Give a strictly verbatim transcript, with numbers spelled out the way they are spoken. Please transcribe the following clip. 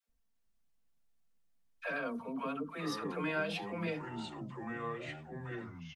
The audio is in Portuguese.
É, eu concordo com isso. Eu também acho que o mer...